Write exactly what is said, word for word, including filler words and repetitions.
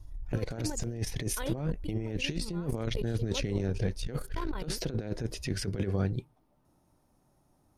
Лекарственные средства имеют жизненно важное значение для тех, кто страдает от этих заболеваний.